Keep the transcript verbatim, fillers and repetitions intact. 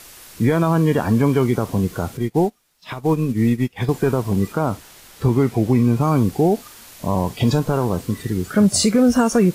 위안화 환율이 안정적이다 보니까, 그리고 자본 유입이 계속되다 보니까 덕을 보고 있는 상황이고 어, 괜찮다라고 말씀드리고 있습니다. 그럼 지금 사서